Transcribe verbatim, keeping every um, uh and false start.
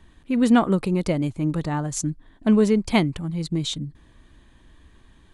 He was not looking at anything but Alison, and was intent on his mission.